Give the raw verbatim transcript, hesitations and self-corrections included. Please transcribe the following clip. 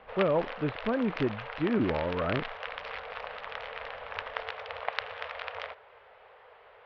Well, there's plenty to do, all right.